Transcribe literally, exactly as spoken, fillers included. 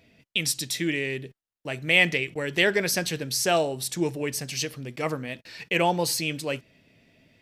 instituted like mandate where they're going to censor themselves to avoid censorship from the government. It almost seemed like